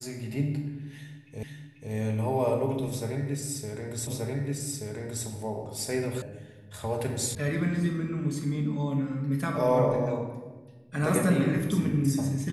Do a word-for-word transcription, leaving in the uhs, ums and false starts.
الجديد اللي هو لورد اوف ذا رينجز رينجز اوف ذا رينجز رينجز اوف باور، السيد الخواتم السوداء. تقريبا نزل منه موسمين، اه انا متابعه اه برضه دوت. اه انا محتاج اصلا اتنين عرفته من سلسله